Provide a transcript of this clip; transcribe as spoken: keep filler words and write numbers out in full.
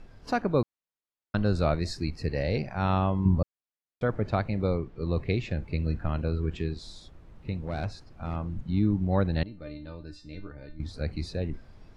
talk about condos obviously today. Um, let's start by talking about the location of Kingly Condos, which is King West. Um, you more than anybody know this neighborhood. You, like you said,